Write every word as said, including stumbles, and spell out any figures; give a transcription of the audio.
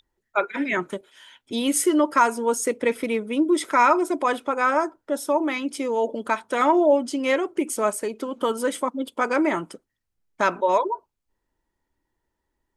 Pagamento. E se no caso você preferir vir buscar, você pode pagar pessoalmente, ou com cartão, ou dinheiro ou Pix. Eu aceito todas as formas de pagamento. Tá bom?